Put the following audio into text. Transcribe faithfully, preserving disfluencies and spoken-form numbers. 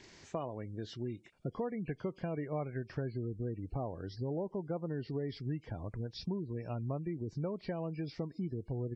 following this week. According to Cook County Auditor Treasurer Brady Powers, the local governor's race recount went smoothly on Monday with no challenges from either political